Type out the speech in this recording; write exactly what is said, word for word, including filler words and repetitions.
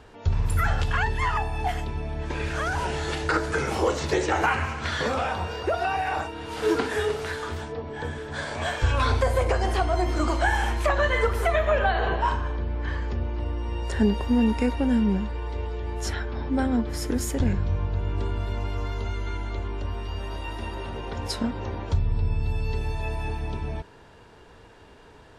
그건 호시되잖아. 여봐요. 헛된 생각은 자만을 부르고 자만의 욕심을 불러요. 단 꿈은 깨고 나면 참 허망하고 쓸쓸해요. 그쵸?